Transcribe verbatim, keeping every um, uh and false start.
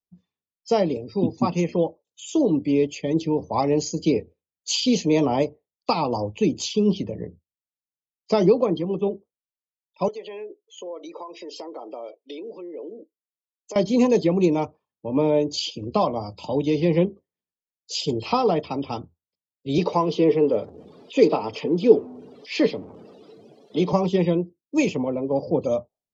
在脸书发帖说，送别全球华人世界七十年来大脑最清晰的人。在有管节目中，陶杰生说倪匡是香港的灵魂人物。在今天的节目里呢，我们请到了陶杰先生，请他来谈谈倪匡先生的最大成就是什么？倪匡先生为什么能够获得